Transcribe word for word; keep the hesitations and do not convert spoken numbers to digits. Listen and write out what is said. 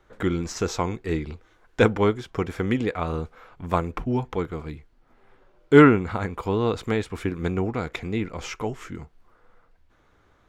Gylden Sæson Ale, der brygges på det familieejede Vanpur Bryggeri. Øllen har en krydret smagsprofil med noter af kanel og skovfyr.